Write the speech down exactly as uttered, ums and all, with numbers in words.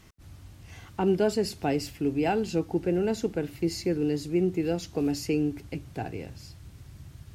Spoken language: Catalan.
Ambdós espais fluvials ocupen una superfície d'unes vint-i-dos coma cinc hectàrees.